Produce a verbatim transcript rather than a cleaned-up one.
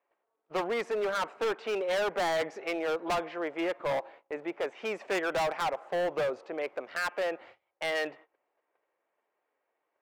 The reason you have thirteen airbags in your luxury vehicle is because he's figured out how to fold those to make them happen. And